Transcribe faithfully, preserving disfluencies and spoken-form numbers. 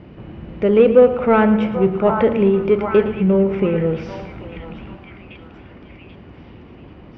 The labor crunch reportedly did it no favors.